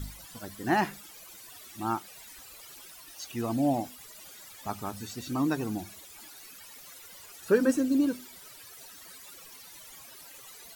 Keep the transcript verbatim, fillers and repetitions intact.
とか言ってね。まあ、地球はもう爆発してしまうんだけども、そういう目線で見る。